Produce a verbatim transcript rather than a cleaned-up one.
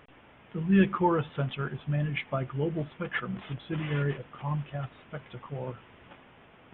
The Liacouras Center is managed by Global Spectrum, a subsidiary of Comcast Spectacor.